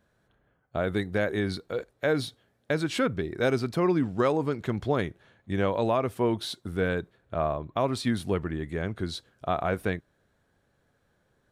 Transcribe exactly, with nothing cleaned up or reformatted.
I think that is uh, as as it should be. That is a totally relevant complaint. You know, a lot of folks that um, I'll just use Liberty again because I, I think